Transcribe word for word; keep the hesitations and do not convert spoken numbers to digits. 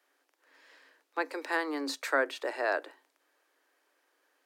My companions trudged ahead.